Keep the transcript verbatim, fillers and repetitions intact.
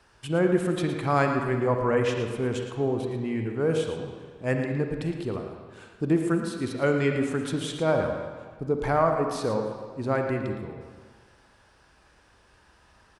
There's no difference in kind between the operation of first cause in the universal and in the particular. The difference is only a difference of scale, but the power itself is identical.